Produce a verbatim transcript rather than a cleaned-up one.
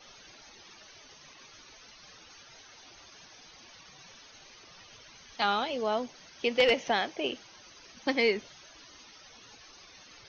Ay, wow, qué interesante. Pues,